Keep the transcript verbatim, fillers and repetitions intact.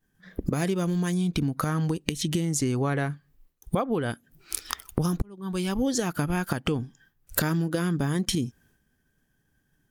baali bamumanyi nti mukambwe ekigenze ewala. Wabula Wampologoma bwe yabuuza akaba akato kaamugamba nti